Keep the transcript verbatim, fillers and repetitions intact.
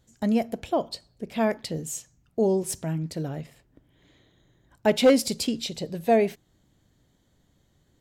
And yet the plot, the characters, all sprang to life. I chose to teach it at the very